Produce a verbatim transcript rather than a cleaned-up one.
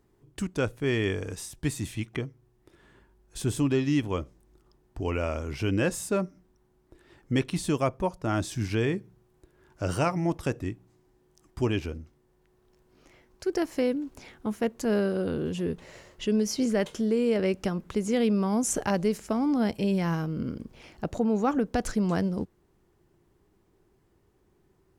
tout à fait spécifiques. Ce sont des livres pour la jeunesse, mais qui se rapportent à un sujet rarement traité pour les jeunes. Tout à fait. En fait, euh, je, je me suis attelée avec un plaisir immense à défendre et à, à promouvoir le patrimoine.